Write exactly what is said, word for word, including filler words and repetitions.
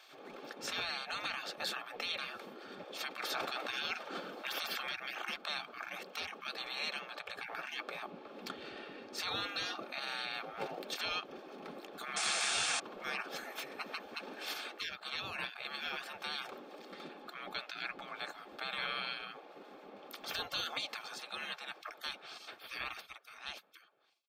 Sabe de números, es una mentira. Yo por ser contador no sé sumar más rápido, o restar, o dividir, o multiplicar más rápido. Segundo, eh, yo como contador, bueno, digo que laburo y me va bastante bien como contador público, pero son todos mitos, así que uno no tiene por qué saber acerca de esto.